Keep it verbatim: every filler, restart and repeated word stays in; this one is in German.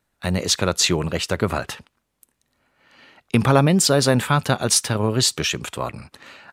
eine Eskalation rechter Gewalt. Im Parlament sei sein Vater als Terrorist beschimpft worden.